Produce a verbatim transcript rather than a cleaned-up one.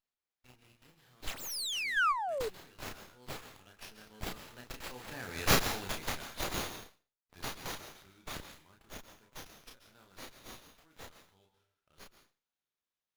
meaning in-house power material samples, production levels are collected for various quality tests. This includes microscopic structure analysis, for example, as